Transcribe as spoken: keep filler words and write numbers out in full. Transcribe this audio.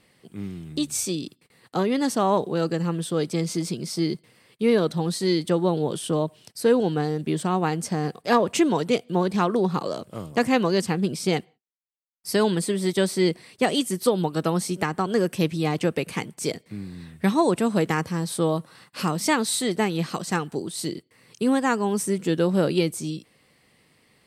嗯，一起呃，因为那时候我有跟他们说一件事情是，因为有同事就问我说，所以我们比如说要完成要去某一店某一条路好了、嗯、要开某一个产品线，所以我们是不是就是要一直做某个东西达到那个 K P I 就会被看见、嗯、然后我就回答他说好像是但也好像不是，因为大公司绝对会有业绩